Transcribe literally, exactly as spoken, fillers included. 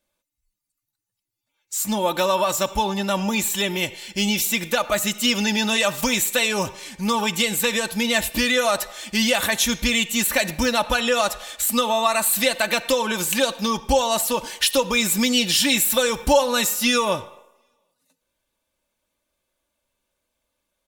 Снова голова заполнена мыслями, и не всегда позитивными, но я выстою. Новый день зовет меня вперед, и я хочу перейти с ходьбы на полет. С нового рассвета готовлю взлетную полосу, чтобы изменить жизнь свою полностью.